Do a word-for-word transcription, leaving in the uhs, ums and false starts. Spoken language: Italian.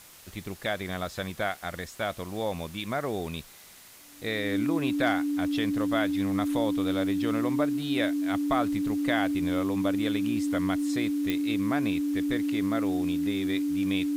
truccati nella sanità, arrestato l'uomo di Maroni. Eh, l'Unità, a centropagina una foto della regione Lombardia, appalti truccati nella Lombardia leghista, mazzette e manette perché Maroni deve dimettere.